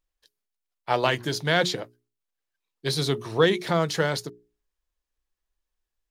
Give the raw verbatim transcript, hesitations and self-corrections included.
I like this matchup. This is a great contrast